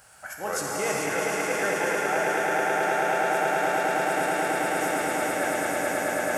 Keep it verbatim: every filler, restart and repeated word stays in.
Once again, here.